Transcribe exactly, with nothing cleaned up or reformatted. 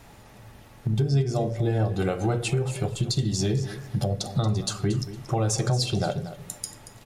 Deux exemplaires de la voiture furent utilisés, dont un détruit, pour la séquence finale.